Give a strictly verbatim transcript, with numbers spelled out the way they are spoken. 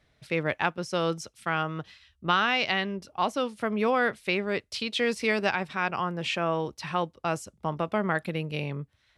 favorite episodes from my and also from your favorite teachers here that I've had on the show to help us bump up our marketing game.